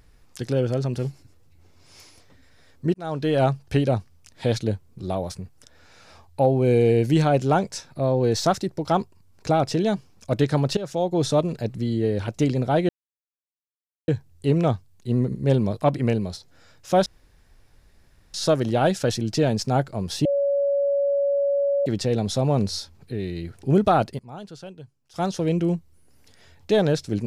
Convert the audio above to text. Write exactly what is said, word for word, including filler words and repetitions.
Det glæder vi os alle sammen til. Mit navn, det er Peter Hasle Laursen. Og øh, vi har et langt og øh, saftigt program klar til jer. Og det kommer til at foregå sådan, at vi øh, har delt en række emner imellem os, op imellem os. Først så vil jeg facilitere en snak om C. Vi taler om sommerens øh, umiddelbart meget interessante transfervindue. Dernæst vil den